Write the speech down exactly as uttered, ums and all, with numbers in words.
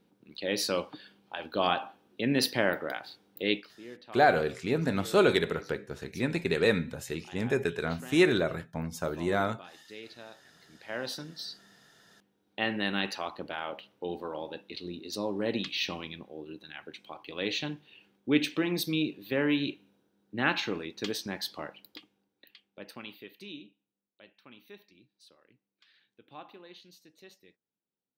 Okay, so I've got in this paragraph a clear topic. Claro, el cliente no solo quiere prospectos, el cliente quiere ventas, el cliente te transfiere la responsabilidad. And then I talk about overall that Italy is already showing an older than average population, which brings me very naturally to this next part. By twenty fifty, by twenty fifty, sorry, the population statistic